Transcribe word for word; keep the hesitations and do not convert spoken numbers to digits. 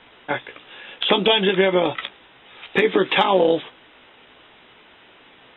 Sometimes if you have a paper towel